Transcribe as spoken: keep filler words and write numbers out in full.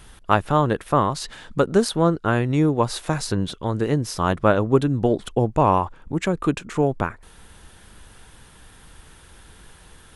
I found it fast, but this one I knew was fastened on the inside by a wooden bolt or bar, which I could draw back.